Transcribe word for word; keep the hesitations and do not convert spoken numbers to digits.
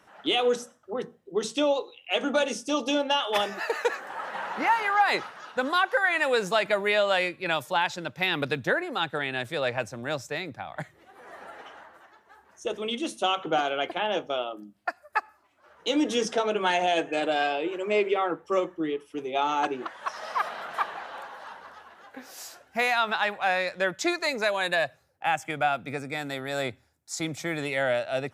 Yeah, we're we're we're still everybody's still doing that one. Yeah, you're right. The Macarena was like a real like you know flash in the pan, but the dirty Macarena I feel like had some real staying power. Seth, when you just talk about it, I kind of um, images come into my head that uh, you know maybe aren't appropriate for the audience. Hey, um, I, I, there are two things I wanted to ask you about because again they really seem true to the era. Uh, the